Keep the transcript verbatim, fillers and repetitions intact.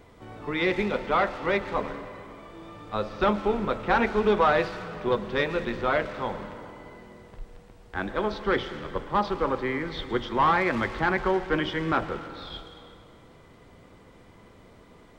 creating a dark gray color, a simple mechanical device to obtain the desired tone. An illustration of the possibilities which lie in mechanical finishing methods.